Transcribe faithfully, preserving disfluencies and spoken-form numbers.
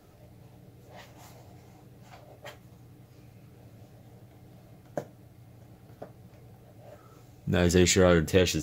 那这十二 test